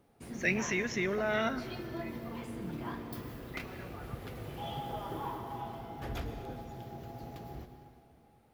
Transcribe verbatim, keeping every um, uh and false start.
醒少少啦！